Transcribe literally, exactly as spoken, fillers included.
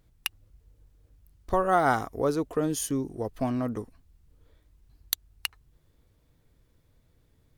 Pɔre a wɔdze kora nsu wɔ pon no do.